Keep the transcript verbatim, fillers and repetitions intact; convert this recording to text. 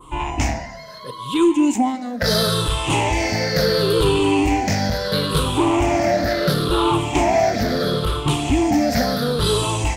You just wanna go.